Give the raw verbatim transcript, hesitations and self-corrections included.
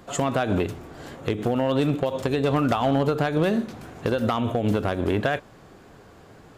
সময় থাকবে, এই পনেরো দিন পর থেকে যখন ডাউন হতে থাকবে এদের দাম কমতে থাকবে। এটা